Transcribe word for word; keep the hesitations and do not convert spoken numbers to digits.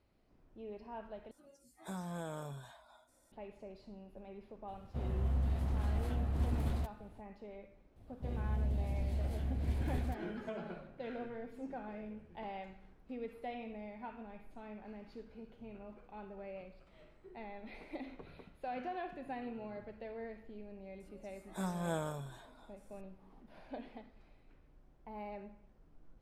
you would have like a PlayStations and maybe football and tea, and come into the shopping centre, put their man in there, their, their lover of some kind. Um, he would stay in there, have a nice time, and then she would pick him up on the way out. Um, so I don't know if there's any more, but there were a few in the early two thousands. Quite funny. um,